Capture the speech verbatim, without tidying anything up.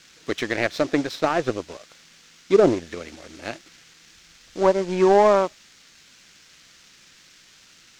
but you're going to have something the size of a book. You don't need to do any more than that. What is your